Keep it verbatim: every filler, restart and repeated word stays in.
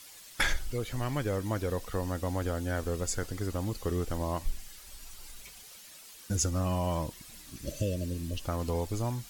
De hogyha már magyar, magyarokról, meg a magyar nyelvről beszéltünk, ezért a múltkor ültem a, ezen a helyen, amit most állandóan dolgozom,